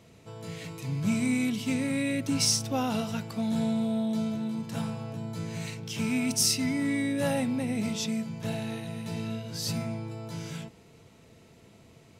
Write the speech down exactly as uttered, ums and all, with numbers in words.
Des milliers d'histoires racontant qui tu es, mais j'ai perdu.